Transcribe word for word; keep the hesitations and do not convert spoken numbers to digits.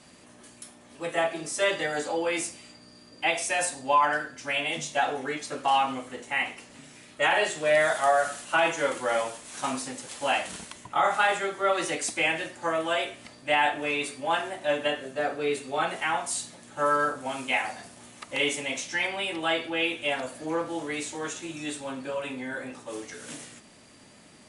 With that being said, there is always excess water drainage that will reach the bottom of the tank. That is where our HydroGrow comes into play. Our HydroGrow is expanded perlite that weighs one uh, that, that weighs one ounce per one gallon. It is an extremely lightweight and affordable resource to use when building your enclosure.